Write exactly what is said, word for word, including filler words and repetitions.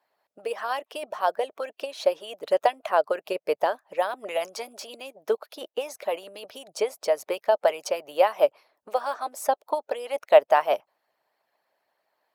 बिहार के भागलपुर के शहीद रतन ठाकुर के पिता राम निरंजन जी ने दुख की इस घड़ी में भी जिस जज्बे का परिचय दिया है, वह हम सबको प्रेरित करता है।